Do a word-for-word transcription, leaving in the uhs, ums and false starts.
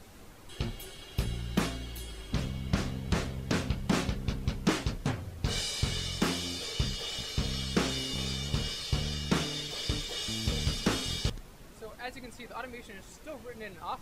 So as you can see, the automation is still written in off